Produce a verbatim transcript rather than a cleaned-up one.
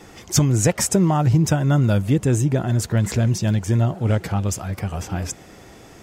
Zum sechsten Mal hintereinander wird der Sieger eines Grand Slams Jannik Sinner oder Carlos Alcaraz heißen.